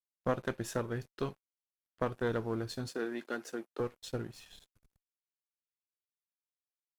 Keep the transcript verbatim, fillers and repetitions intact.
Parte a pesar de esto, parte de la población se dedica al sector servicios.